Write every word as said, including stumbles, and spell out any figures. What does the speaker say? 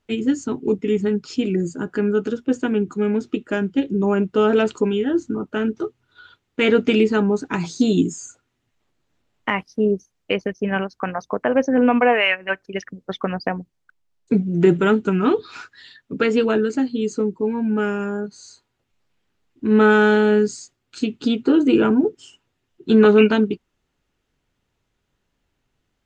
países son- utilizan chiles. Acá nosotros pues también comemos picante, no en todas las comidas, no tanto, pero utilizamos ajís. Ajís, ese sí no los conozco. Tal vez es el nombre de, de los chiles que nosotros conocemos. De pronto, ¿no? Pues igual los ajís son como más, más chiquitos, digamos, y no Ok, son tan picantes.